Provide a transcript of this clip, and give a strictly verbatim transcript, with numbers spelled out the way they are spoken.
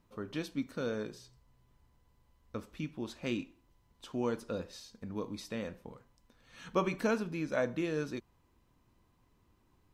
For just because of people's hate towards us and what we stand for. But because of these ideas, it